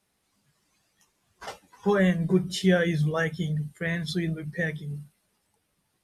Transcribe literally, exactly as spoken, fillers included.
When good cheer is lacking, friends will be packing.